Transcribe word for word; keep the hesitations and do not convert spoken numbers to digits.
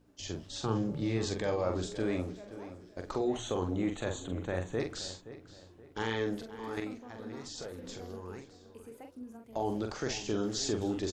Some years ago I was doing a course on New Testament ethics, and I had an essay to write on the Christian and civil